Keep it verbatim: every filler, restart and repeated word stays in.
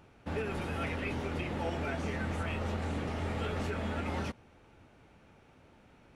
It is like an eight foot deep hole back here, trench.